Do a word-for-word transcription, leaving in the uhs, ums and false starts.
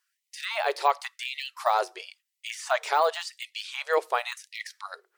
Today I talked to Daniel Crosby, a psychologist and behavioral finance expert